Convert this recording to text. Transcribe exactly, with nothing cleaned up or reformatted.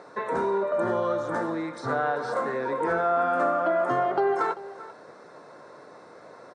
του κόσμου η ξαστεριά.